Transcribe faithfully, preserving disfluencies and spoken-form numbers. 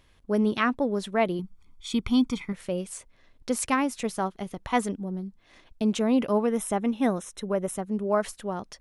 When the apple was ready, she painted her face, disguised herself as a peasant woman, and journeyed over the seven hills to where the seven dwarfs dwelt.